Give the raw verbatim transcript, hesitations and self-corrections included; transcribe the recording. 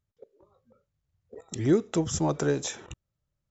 ютуб смотреть